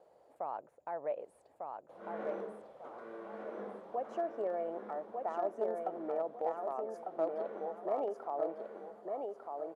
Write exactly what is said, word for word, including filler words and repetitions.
Frogs are raised. Frogs are raised. What you're hearing are what thousands hearing of male bullfrogs croaking, many calling, many calling.